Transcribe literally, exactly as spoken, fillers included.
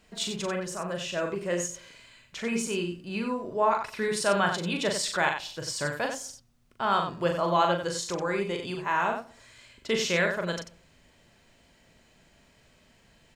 she joined us on the show because, Tracy, you walk through so much and you just scratched the surface um, with a lot of the story that you have to share from the